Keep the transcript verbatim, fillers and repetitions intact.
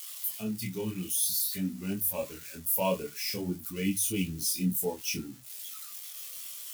Antigonus' grandfather and father showed great swings in fortune.